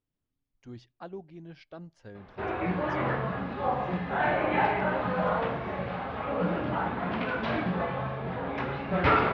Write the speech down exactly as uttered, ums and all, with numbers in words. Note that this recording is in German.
Durch allogene Stammzellentransplantation wird die Gefährdung